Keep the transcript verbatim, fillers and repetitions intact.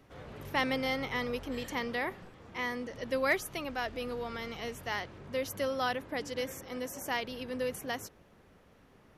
feminine and we can be tender. And the worst thing about being a woman is that there's still a lot of prejudice in the society, even though it's less